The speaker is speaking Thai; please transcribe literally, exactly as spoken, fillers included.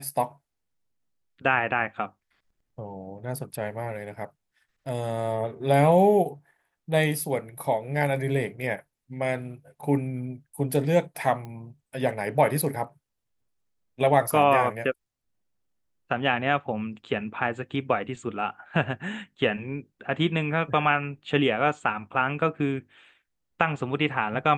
สต็อกได้ได้ครับโอ้น่าสนใจมากเลยนะครับเอ่อแล้วในส่วนของงานอดิเรกเนี่ยมันคุณคุณจะเลือกทำอย่างไหนบ่อยที่สุดครับระหว่างสาก็มอย่างเนี่ยจะสามอย่างเนี้ยผมเขียนพายสคริปต์บ่อยที่สุดละเขียนอาทิตย์หนึ่งก็ประมาณเฉลี่ยก็สามครั้งก็คือตั้งสมมุติฐานแล้วก็